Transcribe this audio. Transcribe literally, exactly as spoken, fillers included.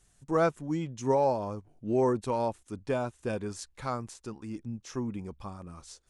breath we draw wards off the death that is constantly intruding upon us.